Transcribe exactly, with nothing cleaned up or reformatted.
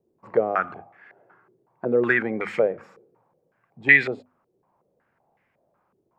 of God, and they're leaving the faith. Jesus